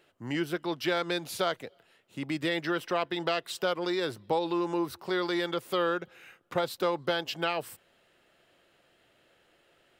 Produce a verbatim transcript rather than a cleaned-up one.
Musical Gem in second. He Be Dangerous dropping back steadily as Bolu moves clearly into third. Presto Bench now